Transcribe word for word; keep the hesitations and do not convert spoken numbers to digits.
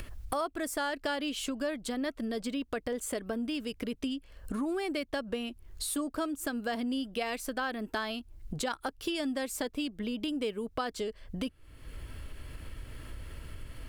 अप्रसारकारी sugar जनत नजरी पटल सरबंधी विकृति रुऐं दे धब्बें, सूखम संवहनी गैर सधारणताएं जां अक्खी अंदर सतही ब्लीडिंग दे रूपा च दिक्खी